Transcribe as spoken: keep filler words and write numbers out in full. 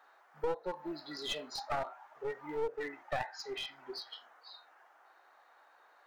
Both of these decisions are reviewable taxation decisions.